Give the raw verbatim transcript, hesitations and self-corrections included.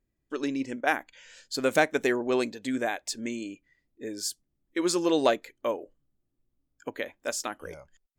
really need him back. So the fact that they were willing to do that to me is, it was a little like, oh, okay, that's not great. Yeah.